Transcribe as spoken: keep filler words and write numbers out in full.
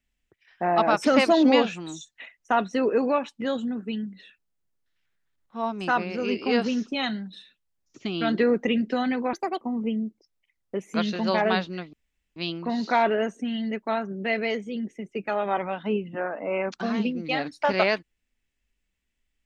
Ah, Opa, são, percebes são mesmo? gostos, sabes? Eu, eu gosto deles novinhos, Oh, amiga, sabes? Ali com eu, eu- vinte anos. Pronto, sim, eu trintona, eu gosto de com vinte assim, gostas com deles cara, mais com novinhos. cara assim, ainda quase de bebezinho, sem ser aquela barba rija. É, com Ai, vinte mulher, anos está top. credo.